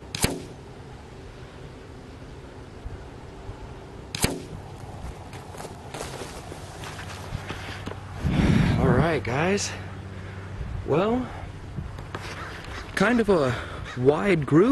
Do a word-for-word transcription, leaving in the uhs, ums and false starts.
Alright guys, well, kind of a wide group.